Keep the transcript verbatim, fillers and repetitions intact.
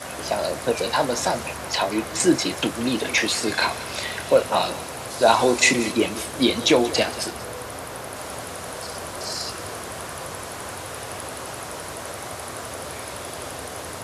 像或者他们擅长于自己独立的去思考，或啊、呃，然后去研研究这样子。